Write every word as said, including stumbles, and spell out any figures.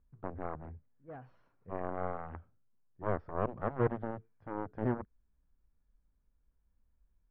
Punjabi. Yes. And uh, yeah, so I'm I'm ready to to, to hear what